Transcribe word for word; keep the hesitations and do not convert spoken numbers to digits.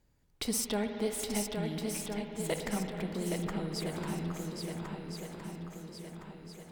To start this technique, sit comfortably and close your eyes.